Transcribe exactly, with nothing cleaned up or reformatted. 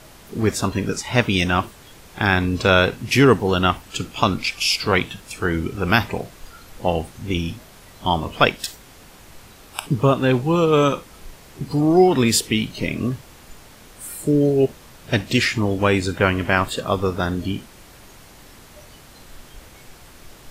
with something that's heavy enough and uh, durable enough to punch straight through the metal of the armor plate. But there were, broadly speaking, four additional ways of going about it other than the